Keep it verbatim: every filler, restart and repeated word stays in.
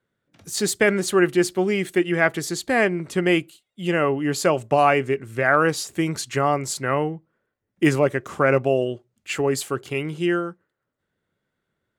suspend the sort of disbelief that you have to suspend to make, you know, yourself buy that Varys thinks Jon Snow is like a credible choice for king here.